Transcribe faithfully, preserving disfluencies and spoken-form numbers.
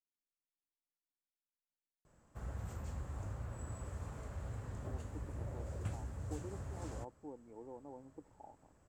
我这个需要我要做牛肉，那我就不炒了。